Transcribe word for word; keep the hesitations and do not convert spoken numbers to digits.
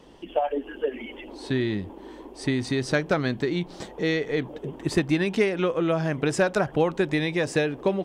ese servicio. Sí, sí, sí, exactamente. Y eh, eh, se tienen que, lo, las empresas de transporte tienen que hacer, ¿cómo,